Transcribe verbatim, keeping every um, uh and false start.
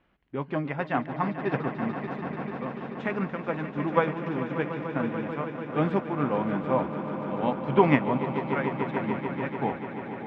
몇 경기 하지 않고 황태자로 등극했습니다. 최근 평가전 우루과이, 호주, 우즈베키스탄 등에서 연속골을 넣으면서 어, 부동의 원톱 스트라이커 자리에 했고